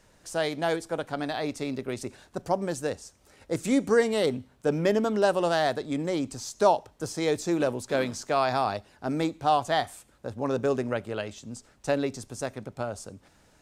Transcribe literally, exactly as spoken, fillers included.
say, no, it's got to come in at eighteen degrees C. The problem is this. If you bring in the minimum level of air that you need to stop the C O two levels going sky high and meet Part F, that's one of the building regulations, ten litres per second per person,